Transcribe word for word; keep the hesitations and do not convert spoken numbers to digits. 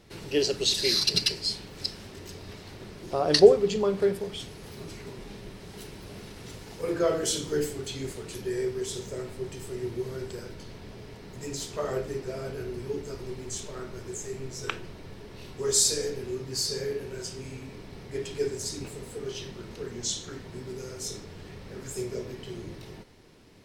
Get us up to speed, please. Uh, and Boyd, would you mind praying for us? Lord God, we're so grateful to you for today. We're so thankful to you for your word that inspired me, God, and we hope that we'll be inspired by the things that were said and will be said. And as we get together this evening for fellowship, we pray your spirit be with us and everything that we do.